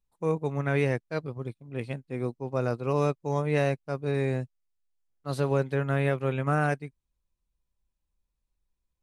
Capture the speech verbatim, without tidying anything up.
juego como una vía de escape. Por ejemplo, hay gente que ocupa la droga como vía de escape, de- no se puede tener una vida problemática.